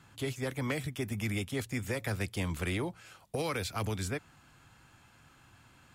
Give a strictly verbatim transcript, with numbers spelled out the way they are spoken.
και έχει διάρκεια μέχρι και την Κυριακή αυτή δέκα Δεκεμβρίου, ώρες από τις δέκα